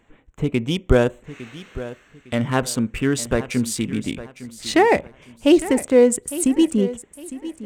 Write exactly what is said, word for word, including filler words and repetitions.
Take a deep breath, take a deep breath, and have some pure spectrum C B D. Sure. Hey, sisters, C B D.